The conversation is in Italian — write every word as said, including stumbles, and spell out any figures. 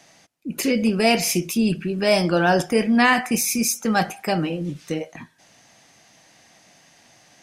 I tre diversi tipi vengono alternati sistematicamente.